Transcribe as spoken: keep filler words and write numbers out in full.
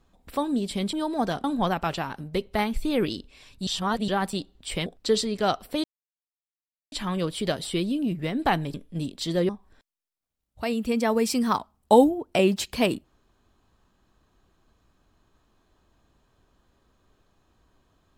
风靡全球幽默的生活大爆炸 Big Bang Theory 以十二第二季全，这是一个非常有趣的学英语原版美剧，你值得用。欢迎添加微信号 O H K。